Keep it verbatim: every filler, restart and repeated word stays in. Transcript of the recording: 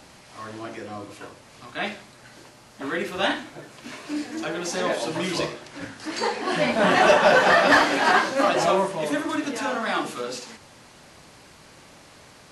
or you might get an overflow. Okay? You ready for that? I'm going to set off some music. Right, so if everybody could turn around first.